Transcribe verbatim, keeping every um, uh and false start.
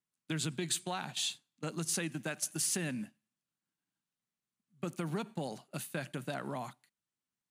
There's a big splash. Let's say that that's the sin. But the ripple effect of that rock